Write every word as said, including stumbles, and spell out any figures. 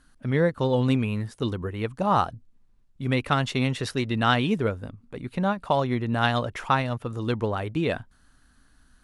A miracle only means the liberty of God. You may conscientiously deny either of them, but you cannot call your denial a triumph of the liberal idea.